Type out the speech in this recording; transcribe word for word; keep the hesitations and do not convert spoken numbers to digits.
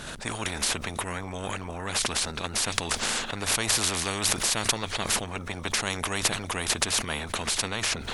The audience had been growing more and more restless and unsettled, and the faces of those that sat on the platform had been betraying greater and greater dismay and consternation.